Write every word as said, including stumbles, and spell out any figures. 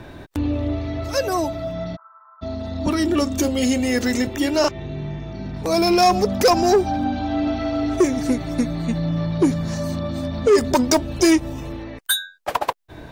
Ano? Marinlod kami hinirilip yan na. Malalamot ka mo. Ay, pagkapti.